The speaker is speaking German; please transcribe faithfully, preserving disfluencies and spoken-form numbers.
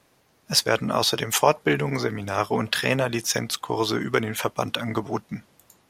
Es werden außerdem Fortbildungen, Seminare und Trainer-Lizenzkurse über den Verband angeboten.